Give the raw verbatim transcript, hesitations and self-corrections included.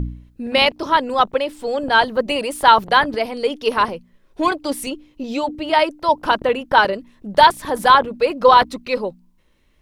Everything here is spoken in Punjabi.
ਮੈਂ ਤੁਹਾਨੂੰ ਆਪਣੇ ਫੋਨ ਨਾਲ ਵਧੇਰੇ ਸਾਵਧਾਨ ਰਹਿਣ ਲਈ ਕਿਹਾ ਹੈ। ਹੁਣ ਤੁਸੀਂ ਯੂ ਪੀ ਆਈ ਧੋਖਾਧੜੀ ਕਾਰਨ ਦਸ ਹਜ਼ਾਰ ਰੁਪਏ, ਗੁਆ ਚੁੱਕੇ ਹੋ।